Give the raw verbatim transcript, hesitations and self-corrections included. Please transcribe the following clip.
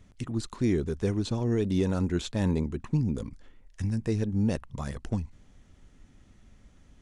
It was clear that there was already an understanding between them, and that they had met by appointment.